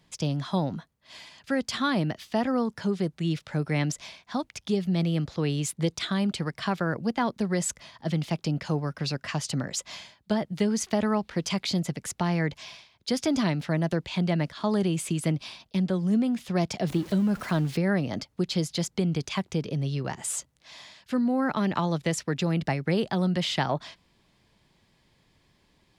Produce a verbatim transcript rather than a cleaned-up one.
staying home. For a time, federal COVID leave programs helped give many employees the time to recover without the risk of infecting coworkers or customers. But those federal protections have expired just in time for another pandemic holiday season and the looming threat of the Omicron variant, which has just been detected in the U S. For more on all of this, we're joined by Ray Ellen Bichell,